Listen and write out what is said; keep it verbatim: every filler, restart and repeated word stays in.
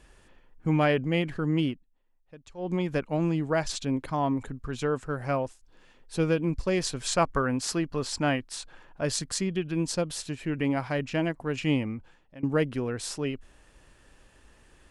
whom I had made her meet, had told me that only rest and calm could preserve her health, so that in place of supper and sleepless nights, I succeeded in substituting a hygienic regime and regular sleep.